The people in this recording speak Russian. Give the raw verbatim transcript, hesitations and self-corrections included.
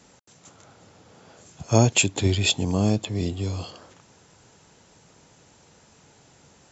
а четыре снимает видео